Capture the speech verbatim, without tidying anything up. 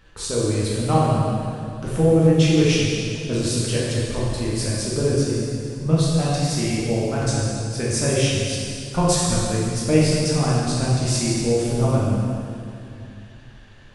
So is phenomenon, the form of intuition as a subjective property of sensibility, must antecede all matter, sensations. Consequently, space and time must antecede all phenomena.